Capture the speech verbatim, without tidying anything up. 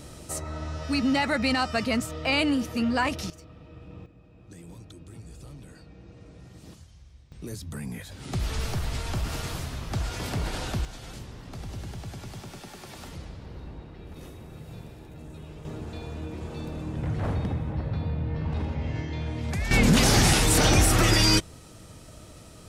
We've never been up against anything like it. They want to bring the thunder. Let's bring it.